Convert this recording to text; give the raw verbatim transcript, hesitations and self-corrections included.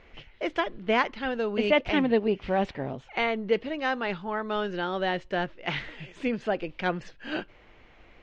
It's not that time of the week. It's that time and, of the week for us girls. And depending on my hormones and all that stuff, it seems like it comes